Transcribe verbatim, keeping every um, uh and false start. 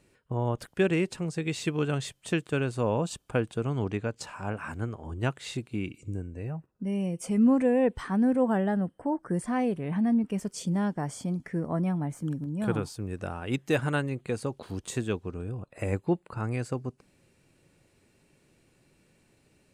어, 특별히 창세기 십오 장 십칠 절에서 십팔 절은 우리가 잘 아는 언약식이 있는데요. 네, 재물을 반으로 갈라놓고 그 사이를 하나님께서 지나가신 그 언약 말씀이군요. 그렇습니다. 이때 하나님께서 구체적으로요, 애굽 강에서부터